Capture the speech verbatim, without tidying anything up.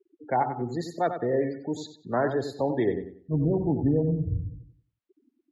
cargos estratégicos na gestão dele. No meu governo,